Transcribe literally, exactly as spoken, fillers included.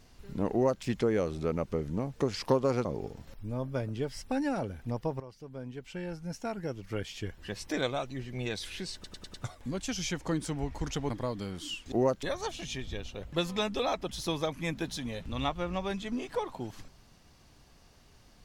No ułatwi to jazdę na pewno, szkoda, że mało. No będzie wspaniale, no po prostu będzie przejezdny Stargard wreszcie. Przez tyle lat już mi jest wszystko. No cieszę się w końcu, bo kurczę, bo naprawdę już... Ułatwi... Ja zawsze się cieszę, bez względu na to, czy są zamknięte, czy nie. No na pewno będzie mniej korków.